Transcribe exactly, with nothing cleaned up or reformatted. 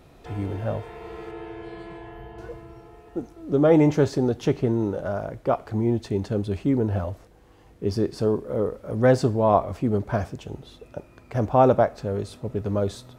to human health. The main interest in the chicken uh, gut community in terms of human health is it's a, a, a reservoir of human pathogens. Campylobacter is probably the most